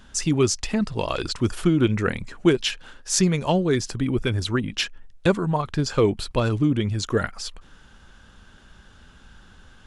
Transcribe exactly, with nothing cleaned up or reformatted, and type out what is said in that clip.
He was tantalized with food and drink, which, seeming always to be within his reach, ever mocked his hopes by eluding his grasp.